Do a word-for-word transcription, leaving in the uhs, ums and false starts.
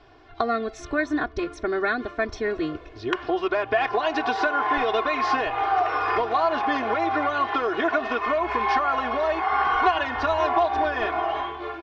along with scores and updates from around the Frontier League. Zier pulls the bat back, lines it to center field, a base hit. The lot is being waved around third. Here comes the throw from Charlie White. Not in time, Bolts win.